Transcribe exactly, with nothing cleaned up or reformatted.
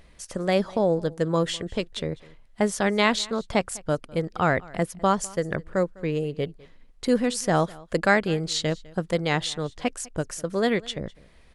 to lay hold of the motion picture as our national textbook in art as Boston appropriated to herself the guardianship of the national textbooks of literature.